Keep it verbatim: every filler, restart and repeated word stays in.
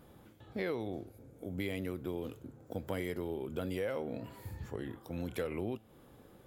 Eu, o biênio do companheiro Daniel foi com muita luta.